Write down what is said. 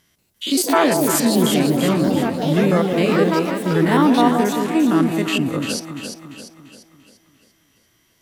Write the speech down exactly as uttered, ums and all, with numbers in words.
She stars as Susan Jane Gilman, a New York native, a renowned author of three nonfiction books.